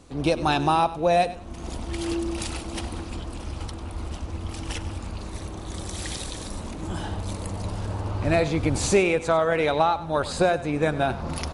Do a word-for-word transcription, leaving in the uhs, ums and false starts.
And get my mop wet. And as you can see, it's already a lot more sudsy than the